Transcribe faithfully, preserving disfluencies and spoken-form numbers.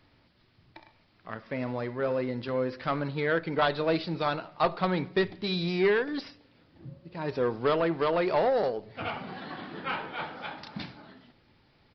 Our family really enjoys coming here. Congratulations on upcoming fifty years. You guys are really, really old.